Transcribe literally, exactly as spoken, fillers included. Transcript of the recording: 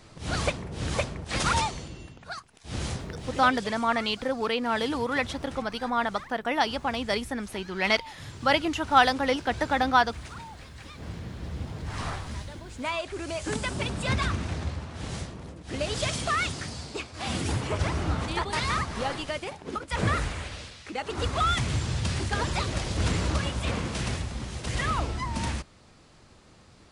புத்தாண்டு தினமான நேற்று ஒரே நாளில் ஒரு லட்சத்திற்கும் அதிகமான பக்தர்கள் ஐயப்பனை தரிசனம் செய்துள்ளனர். வருகின்ற காலங்களில் கட்டுக்கடங்காத